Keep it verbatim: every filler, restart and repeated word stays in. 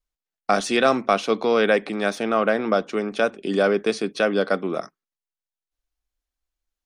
Hasieran pasoko eraikina zena orain batzuentzat hilabete-etxea bilakatu da.